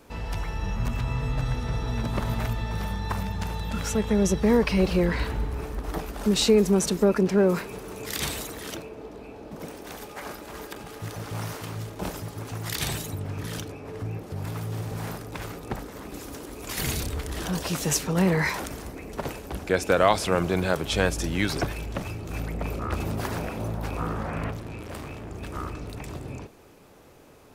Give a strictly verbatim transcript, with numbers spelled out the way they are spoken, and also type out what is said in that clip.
Looks like there was a barricade here. The machines must have broken through. I'll keep this for later. Guess that Oseram didn't have a chance to use it.